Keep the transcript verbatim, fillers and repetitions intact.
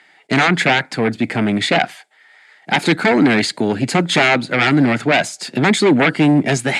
and on track towards becoming a chef. After culinary school, he took jobs around the Northwest, eventually working as the